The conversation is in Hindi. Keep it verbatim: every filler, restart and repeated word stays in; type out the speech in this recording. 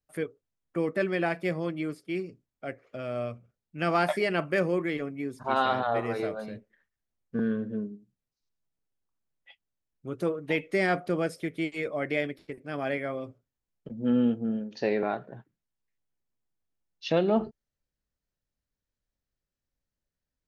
टोटल मिला के हो न्यूज की नवासी या नब्बे हो गई हो न्यूज की हाँ, मेरे हिसाब से। हम्म हम्म वो तो देखते हैं अब तो बस, क्योंकि ओडीआई में कितना मारेगा वो। हम्म हम्म सही बात है। चलो